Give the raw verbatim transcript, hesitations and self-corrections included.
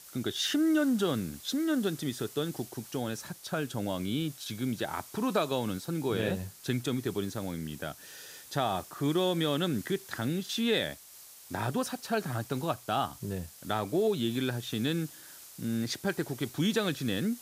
그러니까 십 년 전, 십 년 전쯤 있었던 국, 국정원의 사찰 정황이 지금 이제 앞으로 다가오는 선거에 네. 쟁점이 돼버린 상황입니다. 자, 그러면은 그 당시에 나도 사찰 당했던 것 같다라고 네. 얘기를 하시는 음, 십팔 대 국회 부의장을 지낸